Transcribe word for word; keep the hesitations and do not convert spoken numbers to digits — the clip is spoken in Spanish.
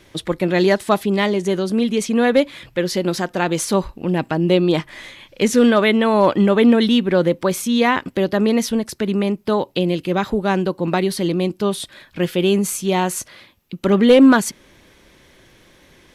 porque en realidad fue a finales de dos mil diecinueve, pero se nos atravesó una pandemia. Es un noveno, noveno libro de poesía, pero también es un experimento en el que va jugando con varios elementos, referencias, problemas